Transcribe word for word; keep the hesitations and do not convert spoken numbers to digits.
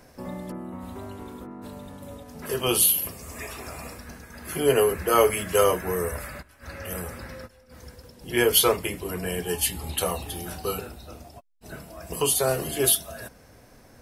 It was, you know, dog eat dog world. You know, you have some people in there that you can talk to, but most times you just